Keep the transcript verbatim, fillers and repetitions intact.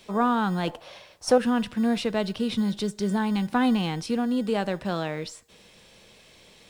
wrong. Like, social entrepreneurship education is just design and finance. You don't need the other pillars.